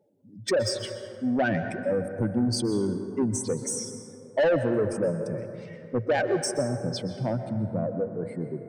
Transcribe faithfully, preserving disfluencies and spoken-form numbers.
just rank of producer instincts overlook Lente. But that would stop us from talking about what we're here to